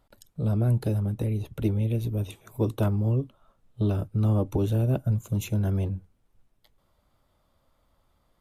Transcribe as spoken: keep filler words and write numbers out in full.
La manca de matèries primeres va dificultar molt la nova posada en funcionament.